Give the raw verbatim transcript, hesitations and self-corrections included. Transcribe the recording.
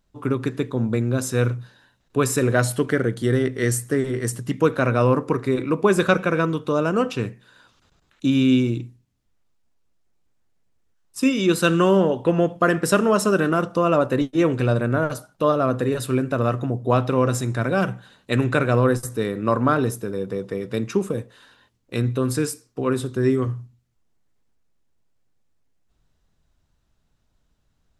creo que te convenga hacer pues el gasto que requiere este, este tipo de cargador porque lo puedes dejar cargando toda la noche. Y sí, o sea, no, como para empezar no vas a drenar toda la batería, aunque la drenaras toda la batería suelen tardar como cuatro horas en cargar en un cargador este, normal, este, de, de, de, de enchufe. Entonces, por eso te digo.